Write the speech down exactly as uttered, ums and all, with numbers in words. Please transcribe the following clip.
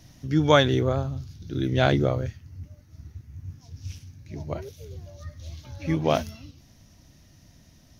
view point လေးပါလူတွေအများကြီးပါပဲ view point view point